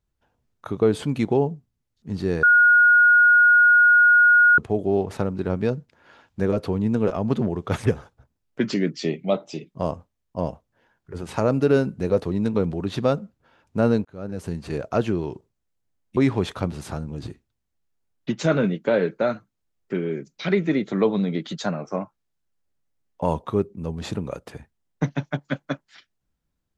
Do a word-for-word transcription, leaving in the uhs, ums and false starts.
그걸 숨기고 이제 보고 사람들이 하면 내가 돈 있는 걸 아무도 모를 거 아니야. 그치, 그치. 맞지. 어, 어. 그래서 사람들은 내가 돈 있는 걸 모르지만 나는 그 안에서 이제 아주 의호식하면서 사는 거지. 귀찮으니까 일단 그 파리들이 둘러붙는 게 귀찮아서. 어, 그것 너무 싫은 것 같아.